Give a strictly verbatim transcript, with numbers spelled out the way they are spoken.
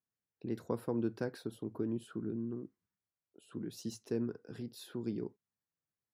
Les trois formes de taxe sont connues sous le nom sous le système Ritsuryō.